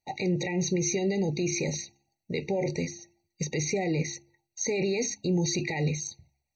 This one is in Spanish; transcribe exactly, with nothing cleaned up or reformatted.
en transmisión de noticias, deportes, especiales, series y musicales.